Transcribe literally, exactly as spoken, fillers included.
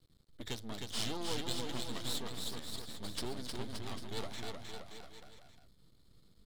Because my because joy doesn't come from my source. My joy is coming from how good I have.